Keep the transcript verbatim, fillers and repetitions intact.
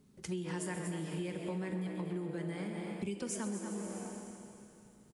Tvých hazardných hier pomerne obľúbené, preto sa mu